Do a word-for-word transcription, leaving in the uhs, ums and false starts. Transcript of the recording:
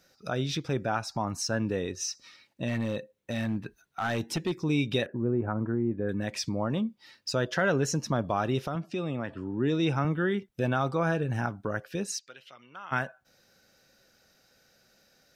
I usually play basketball on Sundays, and it and I typically get really hungry the next morning. So I try to listen to my body. If I'm feeling like really hungry, then I'll go ahead and have breakfast. But if I'm not,